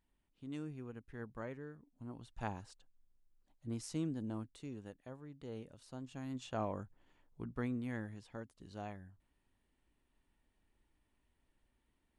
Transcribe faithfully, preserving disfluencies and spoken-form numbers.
He knew he would appear brighter when it was past, and he seemed to know, too, that every day of sunshine and shower would bring nearer his heart's desire.